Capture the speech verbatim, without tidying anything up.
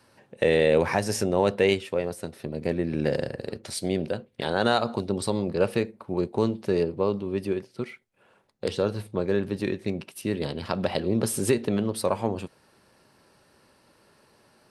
آه، وحاسس ان هو تايه شويه مثلا في مجال ال- التصميم ده. يعني انا كنت مصمم جرافيك وكنت برضه فيديو اديتور. اشتغلت في مجال الفيديو اديتنج كتير، يعني حبه حلوين، بس زهقت منه بصراحه وما